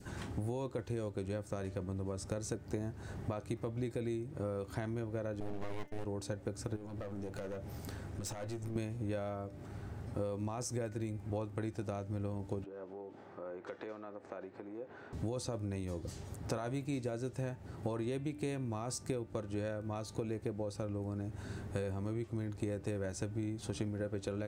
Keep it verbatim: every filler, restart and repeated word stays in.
वो इकट्ठे होकर जो है इफ्तारी का बंदोबस्त कर सकते हैं। बाकी पब्लिकली खैमे वगैरह जो होगा रोड साइड पे अक्सर जो आपने देखा था मसाजिद में या मास गैदरिंग बहुत बड़ी तादाद में लोगों को जो है वो इकट्ठे होना इफ्तारी के लिए, वो सब नहीं होगा। तरावी की इजाज़त है। और ये भी कि मास्क के ऊपर जो है मास्क को लेके बहुत सारे लोगों ने हमें भी कमेंट किए थे, वैसे भी सोशल मीडिया पे चल रहा है